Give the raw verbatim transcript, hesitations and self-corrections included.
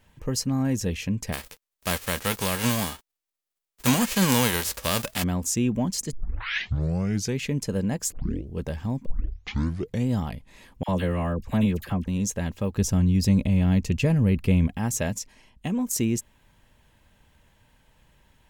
Personalization Tech by Frederic Lardinois. The Morton Lawyers Club M L C wants to take personalization to the next level with the help of A I. While there are plenty of companies that focus on using A I to generate game assets, M L C's